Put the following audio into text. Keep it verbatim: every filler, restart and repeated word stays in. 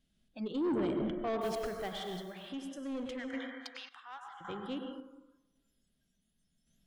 In England, all these professions were hastily interpreted to be positive and capable.